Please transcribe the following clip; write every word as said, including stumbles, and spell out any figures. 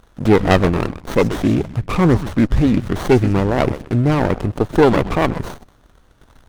Dear Avalon, said she, I promised to repay you for saving my life, and now I can fulfill my promise.